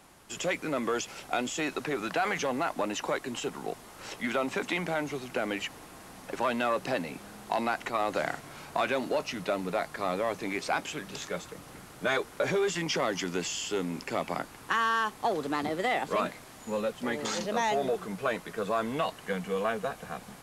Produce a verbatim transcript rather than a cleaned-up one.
To take the numbers and see that the people, the damage on that one is quite considerable. You've done fifteen pounds worth of damage, if I know a penny, on that car there. I don't know what you've done with that car there. I think it's absolutely disgusting. Now, who is in charge of this um, car park? Ah, uh, older man over there, I think. Right. Well, let's make uh, a, a formal complaint, because I'm not going to allow that to happen.